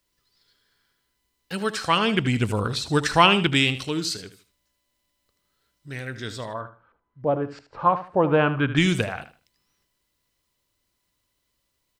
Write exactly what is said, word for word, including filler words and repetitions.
And we're trying to be diverse. We're trying to be inclusive. Managers are. But it's tough for them to do that.